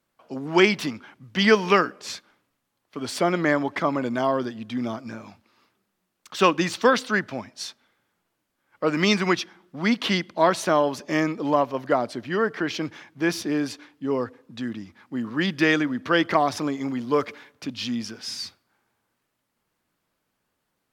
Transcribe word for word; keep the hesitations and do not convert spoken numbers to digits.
waiting. Be alert, for the Son of Man will come at an hour that you do not know. So these first three points are the means in which we keep ourselves in the love of God. So if you're a Christian, this is your duty. We read daily, we pray constantly, and we look to Jesus.